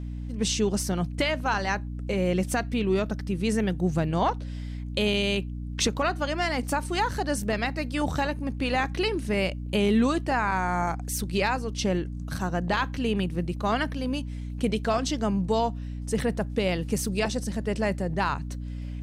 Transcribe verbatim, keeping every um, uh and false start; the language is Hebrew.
בשיעור אסונות טבע, ליד, אה, לצד פעילויות אקטיביזם מגוונות. אה, כשכל הדברים האלה צפו יחד, אז באמת הגיעו חלק מפעילי אקלים, והעלו את הסוגיה הזאת של חרדה אקלימית ודיכאון אקלימי, כדיכאון שגם בו צריך לטפל, כסוגיה שצריך לתת לה את הדעת.